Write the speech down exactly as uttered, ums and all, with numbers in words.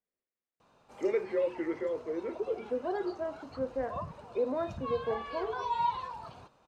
Tu vois la différence que je veux faire entre les deux? Je vois la différence que tu veux faire. Et moi, ce que je comprends,